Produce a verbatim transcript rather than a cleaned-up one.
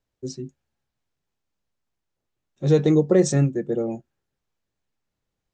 Sí. O sea, tengo presente, pero